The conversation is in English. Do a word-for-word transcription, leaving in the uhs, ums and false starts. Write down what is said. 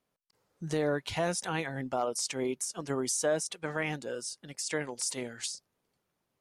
There are cast-iron balustrades on the recessed verandahs and external stairs.